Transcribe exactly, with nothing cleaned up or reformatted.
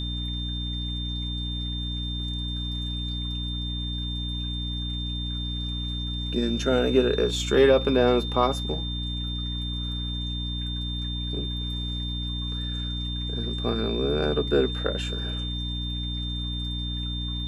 Again, trying to get it as straight up and down as possible. And applying a little bit of pressure.